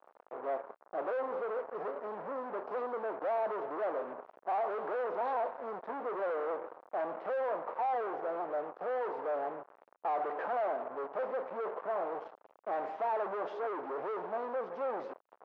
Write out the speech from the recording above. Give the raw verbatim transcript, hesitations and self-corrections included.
That uh, those that are, in whom the kingdom of God is dwelling, uh, it goes out into the world and tell and calls them and tells them uh, to come, to take up your cross and follow your Savior. His name is Jesus.